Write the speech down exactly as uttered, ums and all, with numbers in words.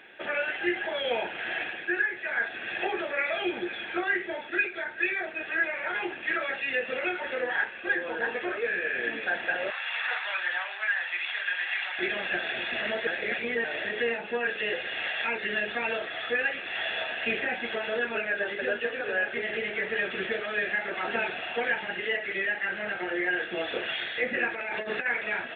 Para el equipo derechas, uno para la U, lo hizo Flipa, Flipa, se frena la U, quiero aquí, el problema porque lo va, fresco, porque por qué. Sea fuerte, hacen el palo, pero ahí quizás si cuando vemos la repetición yo creo que la tiene, tiene que ser obstrucción, no dejarlo pasar con la facilidad que le da Carmona para llegar al fondo. Esa era para contarla.